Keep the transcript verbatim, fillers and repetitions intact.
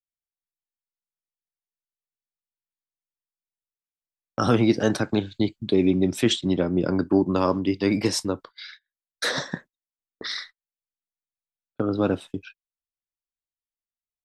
Aber mir geht einen Tag nicht, nicht gut, ey, wegen dem Fisch, den die da mir angeboten haben, den ich da gegessen habe. Ja, was war der Fisch?